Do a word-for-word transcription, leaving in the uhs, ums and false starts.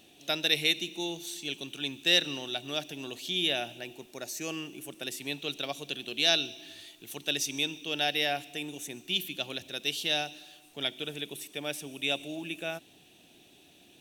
estándares éticos y el control interno, las nuevas tecnologías, la incorporación y fortalecimiento del trabajo territorial, el fortalecimiento en áreas técnico-científicas o la estrategia con actores del ecosistema de seguridad pública.